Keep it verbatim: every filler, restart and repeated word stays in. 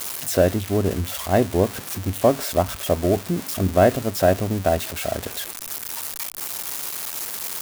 Gleichzeitig wurde in Freiburg die Volkswacht verboten und weitere Zeitungen gleichgeschaltet.